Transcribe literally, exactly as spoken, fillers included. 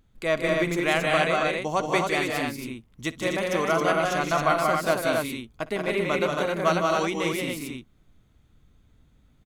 Cabin ਵਿੱਚ ਰਹਿਣ ਬਾਰੇ ਬਹੁਤ ਬੇਚੈਨ ਸੀ, ਜਿੱਥੇ ਮੈਂ ਚੋਰਾਂ ਦਾ ਨਿਸ਼ਾਨਾ ਬਣ ਸਕਦਾ ਸੀ ਅਤੇ ਮੇਰੀ ਮਦਦ ਕਰਨ ਵਾਲਾ ਕੋਈ ਨਹੀਂ ਸੀ।